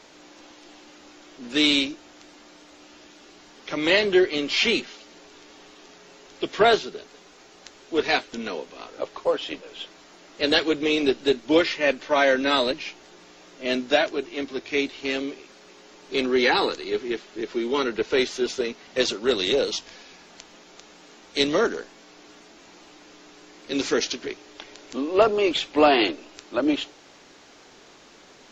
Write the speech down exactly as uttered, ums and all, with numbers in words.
the commander-in-chief, the president, would have to know about it. Of course he does. And that would mean that, that Bush had prior knowledge, and that would implicate him in reality, if, if, if we wanted to face this thing as it really is, in murder in the first degree. Let me explain. Let me